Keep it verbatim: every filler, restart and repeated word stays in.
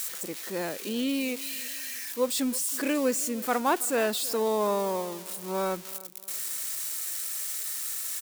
И, в общем, вскрылась информация, что в